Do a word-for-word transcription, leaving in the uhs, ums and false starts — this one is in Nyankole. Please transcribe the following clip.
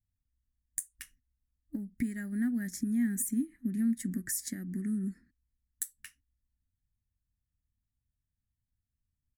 Obupiira buna bwa kinyaatsi buri omu kibokisi kya bururu.